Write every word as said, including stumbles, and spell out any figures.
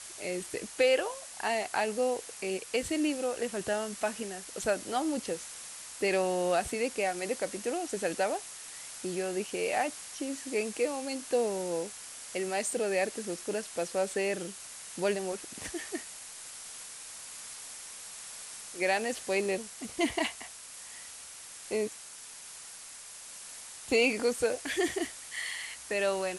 Este, pero a- algo, eh, ese libro le faltaban páginas, o sea, no muchas, pero así de que a medio capítulo se saltaba y yo dije, ah, chis, ¿en qué momento el maestro de artes oscuras pasó a ser Voldemort? Gran spoiler. Es- sí, justo, pero bueno.